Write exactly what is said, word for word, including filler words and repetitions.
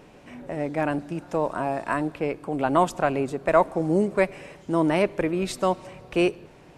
eh, garantito eh, anche con la nostra legge, però comunque non è previsto che